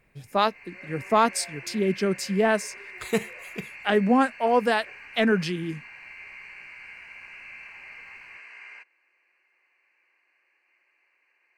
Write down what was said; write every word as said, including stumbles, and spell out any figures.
your thought, your thoughts, your T H O T S. I want all that energy.